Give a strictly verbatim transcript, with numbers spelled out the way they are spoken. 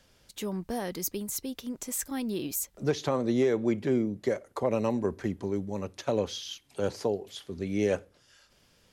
John Bird has been speaking to Sky News. This time of the year, we do get quite a number of people who want to tell us their thoughts for the year